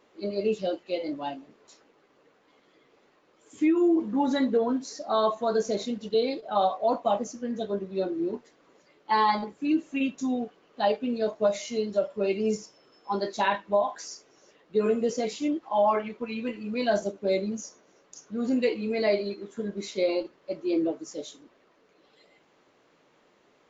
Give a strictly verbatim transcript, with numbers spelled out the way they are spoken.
in any healthcare environment. Few do's and don'ts uh, for the session today. Uh, all participants are going to be on mute, and feel free to type in your questions or queries on the chat box during the session, or you could even email us the queries using the email I D which will be shared at the end of the session.